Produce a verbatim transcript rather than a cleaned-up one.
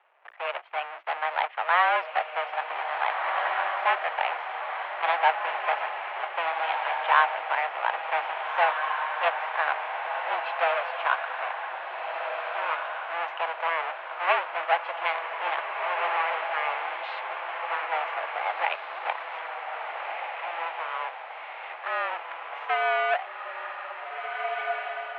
creative things than my life allows, but there's nothing in my life that I want to sacrifice. And I love being present for my family, and my job requires a lot of presence. So it's, um, each day is chocolate. Yeah, you must get it done. Right, and what you can, you know, in the morning time, which sounds also good, right? Yes. I love that. Um, so...